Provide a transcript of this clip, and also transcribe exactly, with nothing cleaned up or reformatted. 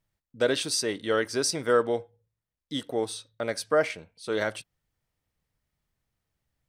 that is to say, your existing variable equals an expression. So you have to